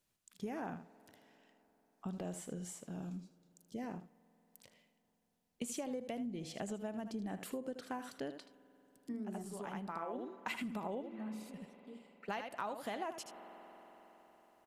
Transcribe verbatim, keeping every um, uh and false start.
Ja, und das ist, ähm, ja, ist ja lebendig. Also wenn man die Natur betrachtet, mhm. also so ein Baum, ein Baum bleibt auch relativ